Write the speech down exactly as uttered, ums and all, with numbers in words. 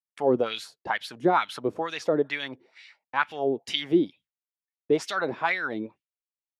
for those types of jobs. So before they started doing Apple T V, they started hiring